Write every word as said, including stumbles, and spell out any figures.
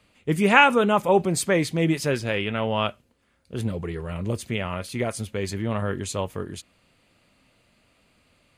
If you have enough open space, maybe it says, hey, you know what? There's nobody around. Let's be honest. You got some space. If you want to hurt yourself, hurt yourself.